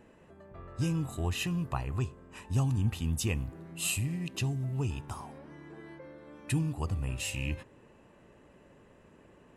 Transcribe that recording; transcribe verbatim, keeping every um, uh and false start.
烟火生百味，邀您品鉴徐州味道。中国的美食